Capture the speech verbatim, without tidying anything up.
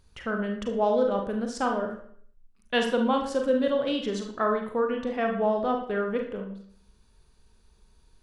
determined to wall it up in the cellar, as the monks of the Middle Ages are recorded to have walled up their victims.